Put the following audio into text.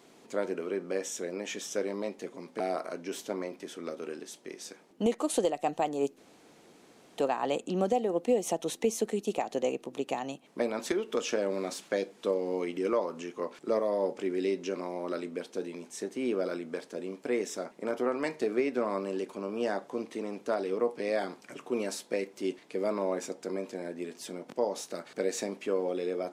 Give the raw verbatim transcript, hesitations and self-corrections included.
dovrebbe essere necessariamente compiere aggiustamenti sul lato delle spese. Nel corso della campagna elettorale il modello europeo è stato spesso criticato dai repubblicani. Beh, innanzitutto c'è un aspetto ideologico. Loro privilegiano la libertà di iniziativa, la libertà di impresa e naturalmente vedono nell'economia continentale europea alcuni aspetti che vanno esattamente nella direzione opposta, per esempio l'elevata